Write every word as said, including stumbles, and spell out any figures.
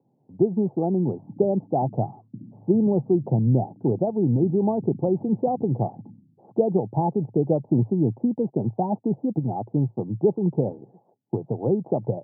Business running with Stamps dot com. Seamlessly connect with every major marketplace and shopping cart. Schedule package pickups and see your cheapest and fastest shipping options from different carriers, with the rates up to